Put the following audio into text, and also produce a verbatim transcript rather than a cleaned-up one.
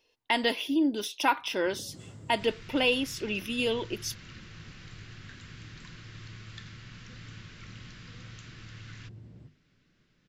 and the Hindu structures at the place reveal its